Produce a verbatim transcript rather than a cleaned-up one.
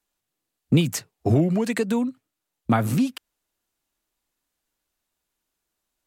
Niet hoe moet ik het doen, maar wie